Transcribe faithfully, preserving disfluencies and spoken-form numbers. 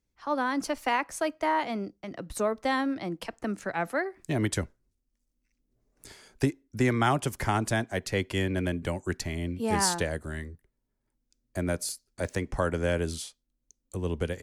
held on to facts like that and, and absorbed them and kept them forever. Yeah, me too. The the amount of content I take in and then don't retain yeah. is staggering. And that's, I think part of that is a little bit of